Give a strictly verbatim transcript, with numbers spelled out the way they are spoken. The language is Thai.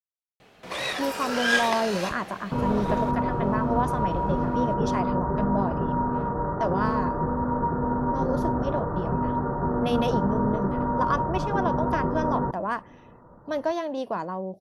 มีความลงรอยหรือว่าอาจจะอาจจะมีกระทบกระทั่งกันบ้างเพราะว่าสมัยเด็กๆอะพี่กับพี่ชายทะเลาะกันบ่อยแต่ว่าเรารู้สึกไม่โดดเดี่ยวนะในในอีกมุมหนึ่งนะเราอาจไม่ใช่ว่าเราต้องการเพื่อนหรอกแต่ว่ามันก็ยังดีกว่าเรา